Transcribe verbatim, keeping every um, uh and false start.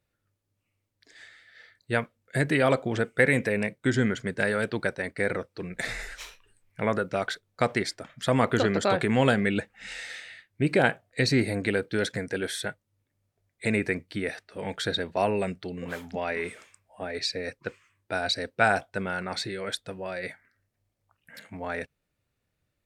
Ja heti alkuun se perinteinen kysymys, mitä ei ole etukäteen kerrottu, niin aloitetaanko Katista? Sama kysymys toki molemmille. Mikä esihenkilötyöskentelyssä eniten kiehtoo? Onko se se vallan tunne vai, vai se, että pääsee päättämään asioista vai, vai